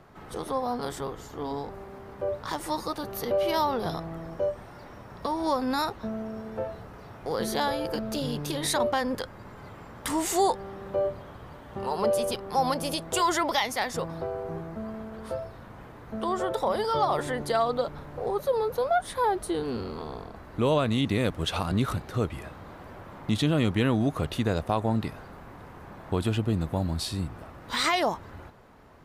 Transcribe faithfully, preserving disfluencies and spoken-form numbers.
就做完了手术，还缝合得贼漂亮。而我呢，我像一个第一天上班的屠夫，磨磨唧唧，磨磨唧唧，就是不敢下手。都是同一个老师教的，我怎么这么差劲呢？罗婉，你一点也不差，你很特别，你身上有别人无可替代的发光点，我就是被你的光芒吸引的。还有，